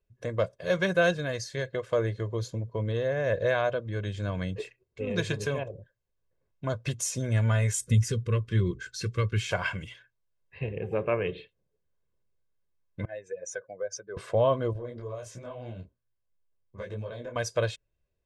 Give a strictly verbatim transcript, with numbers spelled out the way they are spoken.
Tem ba- É verdade, né? Esfirra que eu falei que eu costumo comer é, é árabe originalmente. Que não É, deixa de ser originalmente um- árabe. uma pizzinha, mas tem seu próprio, seu próprio charme. É, exatamente. Mas essa conversa deu fome, eu vou indo lá, senão vai demorar ainda mais para